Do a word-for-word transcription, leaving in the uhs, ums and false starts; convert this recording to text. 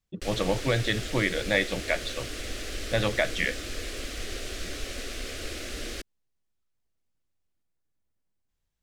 我怎么忽然间会了那一种感受，那种感觉。